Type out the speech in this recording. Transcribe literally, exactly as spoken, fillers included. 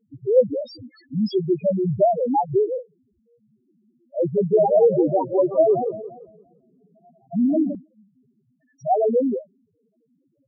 You should become better, not better. I think that is what we're doing. Hallelujah.